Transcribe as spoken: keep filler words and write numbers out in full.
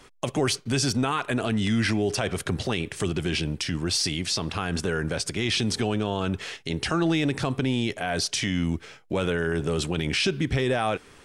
Of course, this is not an unusual type of complaint for the division to receive. Sometimes there are investigations going on internally in a company as to whether those winnings should be paid out.